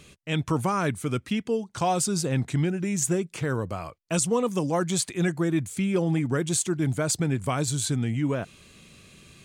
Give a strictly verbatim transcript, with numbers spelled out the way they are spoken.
and provide for the people, causes, and communities they care about. As one of the largest integrated fee-only registered investment advisors in the U S